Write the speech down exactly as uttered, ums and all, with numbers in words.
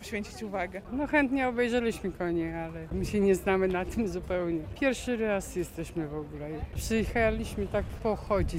poświęcić uwagę. No chętnie obejrzeliśmy konie, ale my się nie znamy na tym zupełnie. Pierwszy raz jesteśmy w ogóle. Przyjechaliśmy tak pochodzić.